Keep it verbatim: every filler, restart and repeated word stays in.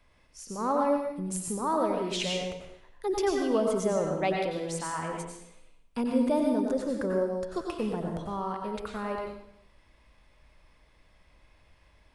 Smaller and smaller he shrank, until he was his own regular size. And then the little girl took him by the paw and cried,